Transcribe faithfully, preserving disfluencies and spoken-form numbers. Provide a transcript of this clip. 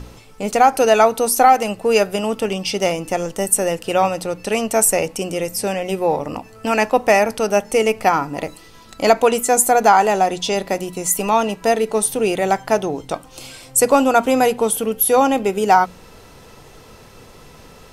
Il tratto dell'autostrada in cui è avvenuto l'incidente, all'altezza del chilometro trentasette in direzione Livorno, non è coperto da telecamere e la polizia stradale è alla ricerca di testimoni per ricostruire l'accaduto. Secondo una prima ricostruzione, Bevilacqua